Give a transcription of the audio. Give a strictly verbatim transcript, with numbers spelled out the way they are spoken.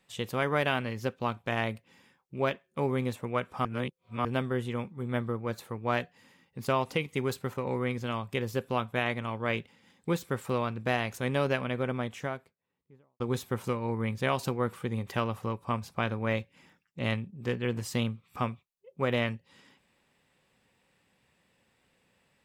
shit. So I write on a Ziploc bag what O-ring is for what pump. The numbers, you don't remember what's for what. And so I'll take the WhisperFlow O-rings and I'll get a Ziploc bag and I'll write WhisperFlow on the bag. So I know that when I go to my truck, these are all the WhisperFlow O-rings. They also work for the IntelliFlow pumps, by the way. And they're the same pump wet end.